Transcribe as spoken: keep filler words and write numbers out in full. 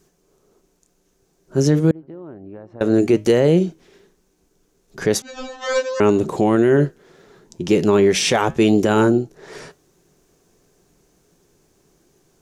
How's everybody doing? You guys having a good day? Christmas around the corner. You getting all your shopping done?